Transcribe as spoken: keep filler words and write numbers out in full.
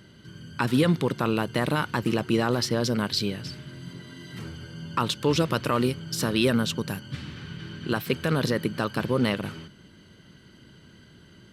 Havien portat la Terra a dilapidar les seves energies. Els pous a petroli s'havien esgotat. L'efecte energètic del carbó negre